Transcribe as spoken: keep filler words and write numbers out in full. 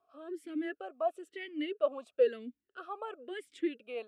हम समय पर bus stand नहि पहुँच पेलहुँ आ हमर बस छूटि गेल।